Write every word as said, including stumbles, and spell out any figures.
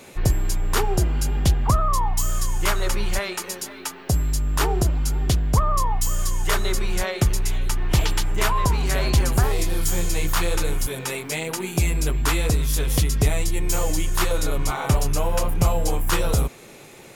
Damn, they be hating. Damn, they be hating. Damn, they be hating. Feelings and they feelings and they man, we in the building. Shut shit down, you know we kill 'em. I don't know if no one feel 'em.